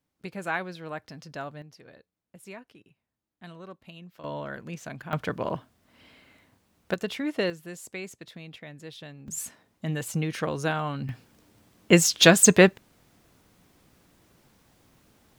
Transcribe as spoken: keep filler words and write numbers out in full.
because I was reluctant to delve into it. It's yucky and a little painful, or at least uncomfortable. But the truth is, this space between transitions in this neutral zone is just a bit